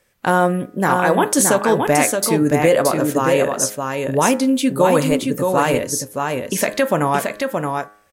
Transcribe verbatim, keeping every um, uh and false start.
Um, now um, I want to circle want back to, to the bit about the flyers. About the flyers. Why didn't you go Why ahead with the flyers? With the flyers? Effective or not? Effective or not?